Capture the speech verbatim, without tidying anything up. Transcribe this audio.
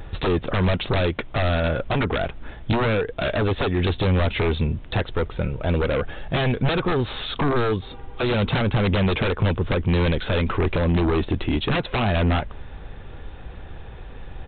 States are much like uh, undergrad. You are, as I said, you're just doing lectures and textbooks and, and whatever. And medical schools, you know, time and time again, they try to come up with like new and exciting curriculum, new ways to teach, and that's fine. I'm not